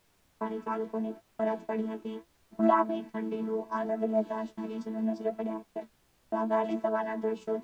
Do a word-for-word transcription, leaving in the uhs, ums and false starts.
पाणी चालू होणे परत पडी હતી. ગુલાબે ઠંડીનો આનંદ લેતા શહેરીજનો નજરે પડ્યા હતા. ગાલે સવારના દ્રશ્યો